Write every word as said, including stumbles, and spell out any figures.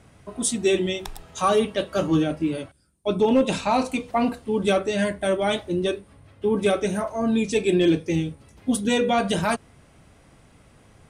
कुछ ही देर में भारी टक्कर हो जाती है और दोनों जहाज के पंख टूट जाते हैं, टरबाइन इंजन टूट जाते हैं और नीचे गिरने लगते हैं। कुछ देर बाद जहाज